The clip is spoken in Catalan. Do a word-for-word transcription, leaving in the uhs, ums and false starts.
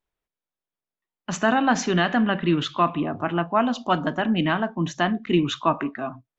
Està relacionat amb la crioscòpia, per la qual es pot determinar la constant crioscòpica.